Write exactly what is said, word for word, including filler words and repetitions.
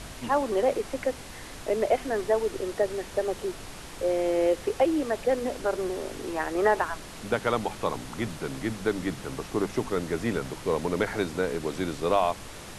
نحاول نلاقي سكك ان احنا نزود انتاجنا السمكي في اي مكان نقدر يعني ندعم. ده كلام محترم جدا جدا جدا. بشكرك شكرا جزيلا دكتوره منى محرز نائب وزير الزراعه